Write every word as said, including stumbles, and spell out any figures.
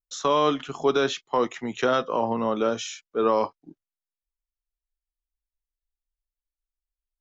سال که خودش پاک میکرد آه و ناله‌اش به راه بود.